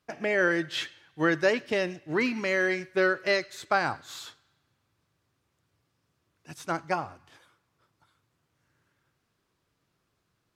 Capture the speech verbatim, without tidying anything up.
marriage where they can remarry their ex-spouse. That's not God.